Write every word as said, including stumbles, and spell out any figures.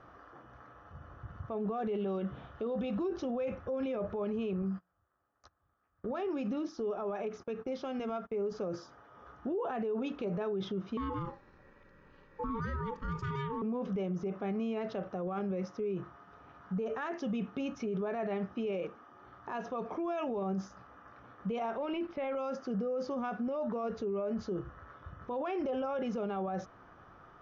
from God alone. It will be good to wait only upon Him. When we do so, our expectation never fails us. Who are the wicked that we should fear? Remove them. Zephaniah chapter one verse three. They are to be pitied rather than feared. As for cruel ones, they are only terrors to those who have no God to run to. For when the Lord is on our side,